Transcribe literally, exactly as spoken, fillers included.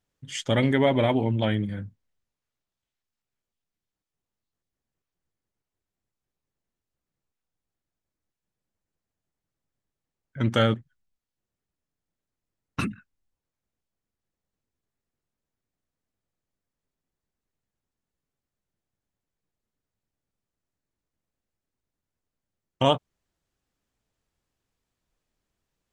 الشطرنج بقى بلعبه اونلاين يعني. انت اه